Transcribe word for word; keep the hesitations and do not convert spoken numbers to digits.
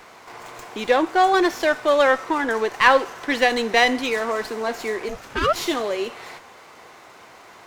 You don't go on a circle or a corner without presenting bend to your horse unless you're intentionally